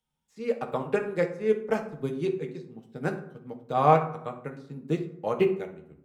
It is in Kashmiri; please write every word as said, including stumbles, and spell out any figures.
سی اکاونٹنٹ گژھِ پرٛٮ۪تھ ؤرۍ یہِ أکِس مستند خۄد مۄختار اکاونٹنٹ سٕنٛدِ دٔسۍ آڈٹ کرنہٕ یُن۔